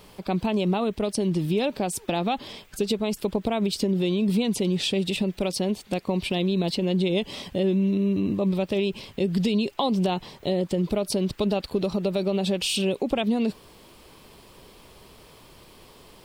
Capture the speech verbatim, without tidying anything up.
Kampanię Mały Procent, wielka sprawa. Chcecie Państwo poprawić ten wynik, więcej niż sześćdziesiąt procent, taką przynajmniej macie nadzieję. Obywateli Gdyni odda ten procent podatku dochodowego na rzecz uprawnionych